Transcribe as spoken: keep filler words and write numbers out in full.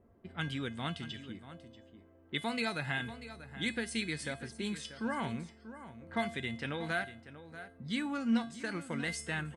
take undue advantage of you. If on the other hand, you perceive yourself as being strong, confident and all that, you will not settle for less than